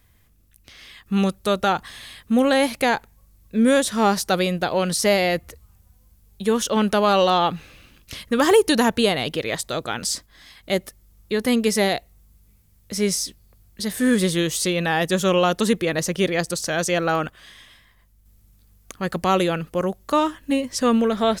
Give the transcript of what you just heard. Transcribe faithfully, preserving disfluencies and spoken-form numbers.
Mutta tota, mulle ehkä myös haastavinta on se, että jos on tavallaan, no vähän liittyy tähän pieneen kirjastoon kanssa, että jotenkin se, siis se fyysisyys siinä, että jos ollaan tosi pienessä kirjastossa ja siellä on vaikka paljon porukkaa, niin se on mulle haastavaa.